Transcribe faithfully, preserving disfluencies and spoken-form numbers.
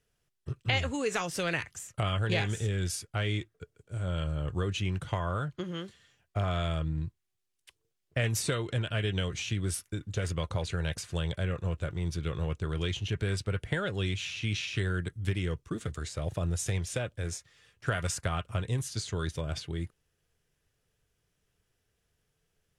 And who is also an ex. Uh, her yes. name is I uh, Rogine Carr. Mm-hmm. Um, and so, and I didn't know she was, Jezebel calls her an ex-fling. I don't know what that means. I don't know what their relationship is. But apparently she shared video proof of herself on the same set as Travis Scott on Insta Stories last week.